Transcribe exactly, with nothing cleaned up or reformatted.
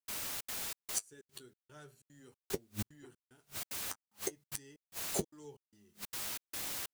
Cette gravure au burin a été coloriée.